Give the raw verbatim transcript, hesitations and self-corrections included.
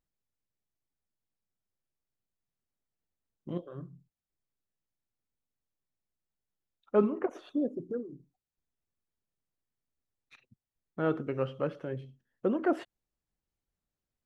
Uhum. Eu nunca assisti esse filme. Ah, eu também gosto bastante. Eu nunca assisti.